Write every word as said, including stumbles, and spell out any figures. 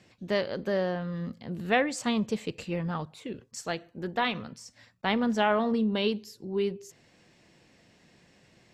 the the um, very scientific here now too. It's like the diamonds. Diamonds are only made with